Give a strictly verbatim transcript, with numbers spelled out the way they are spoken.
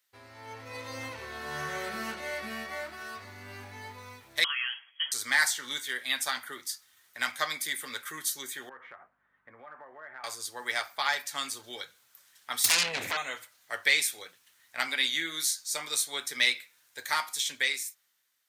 Hey, this is Master Luthier Anton Kreutz, and I'm coming to you from the Kreutz Luthier Workshop in one of our warehouses where we have five tons of wood. I'm standing in front of our base wood, and I'm going to use some of this wood to make the competition base